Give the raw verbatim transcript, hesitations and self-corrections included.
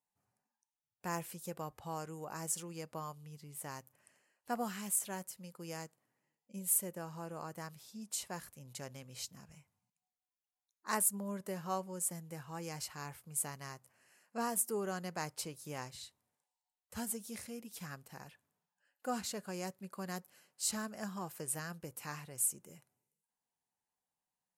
برفی که با پارو از روی بام می ریزد و با حسرت می گوید این صداها رو آدم هیچ وقت اینجا نمی شنوه. از مرده ها و زنده هایش حرف می زند و از دوران بچگیش. تازگی خیلی کمتر. گاه شکایت می کند شمع حافظه‌ام به ته رسیده.